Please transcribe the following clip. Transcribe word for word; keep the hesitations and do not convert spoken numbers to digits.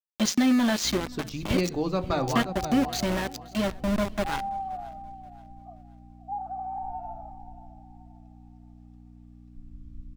別なinalación. So G P A goes up by one. Y al fondo autorá.